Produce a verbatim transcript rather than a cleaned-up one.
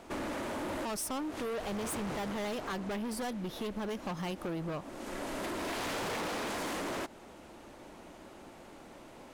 ফচং তোৰ এনে চিন্তাধাৰাই আগবাঢ়ি যোৱাত বিশেষভাৱে সহায় কৰিব।